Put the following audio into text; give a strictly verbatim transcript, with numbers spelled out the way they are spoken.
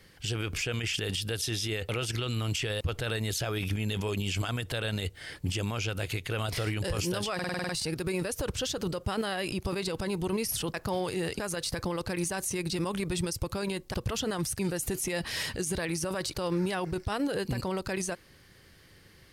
żeby przemyśleć decyzję, rozglądnąć się po terenie całej gminy Wojnicz. Mamy tereny, gdzie może takie krematorium powstać. No właśnie, gdyby inwestor przyszedł do pana i powiedział, panie burmistrzu, taką, kazać taką lokalizację, gdzie moglibyśmy spokojnie, to proszę nam inwestycje zrealizować, to miałby pan taką lokalizację?